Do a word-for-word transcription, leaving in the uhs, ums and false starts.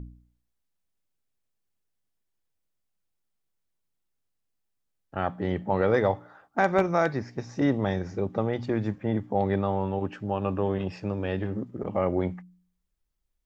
Ah, ping-pong é legal. Ah, é verdade, esqueci, mas eu também tive de ping-pong no, no último ano do ensino médio. Eu,